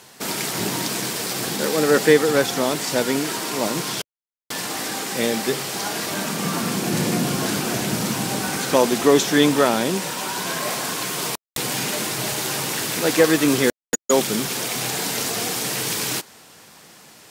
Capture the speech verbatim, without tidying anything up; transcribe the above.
We're at one of our favorite restaurants having lunch, and it's called the Grocery and Grind. Like everything here, it's open.